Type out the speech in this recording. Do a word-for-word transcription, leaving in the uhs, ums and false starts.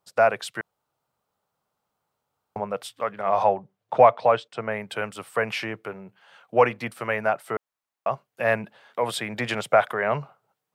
that experience. Someone that's, you know, I hold quite close to me in terms of friendship and what he did for me in that first year. And obviously Indigenous background,